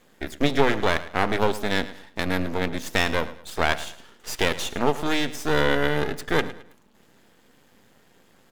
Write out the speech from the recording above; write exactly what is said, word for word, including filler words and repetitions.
It's me, Jordan Black. I'll be hosting it, and then we're gonna do stand-up slash sketch, and hopefully it's uh, it's good.